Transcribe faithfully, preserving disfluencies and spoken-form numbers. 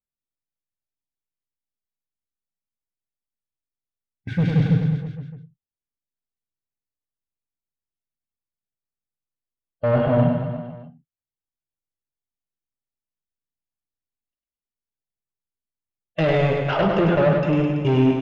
Aham. É Hunter x Hunter e